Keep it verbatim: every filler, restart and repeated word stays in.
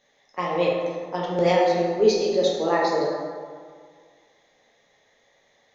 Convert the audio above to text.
Ara bé, els models lingüístics escolars des